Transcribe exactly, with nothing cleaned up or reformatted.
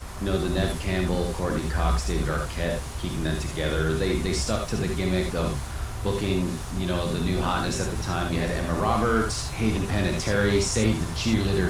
You know, the Nev Campbell, Courtney Cox, David Arquette, keeping them together. They they stuck to the gimmick of booking, you know, the new hotness at the time. You had Emma Roberts, Hayden Panettiere, Save the Cheerleader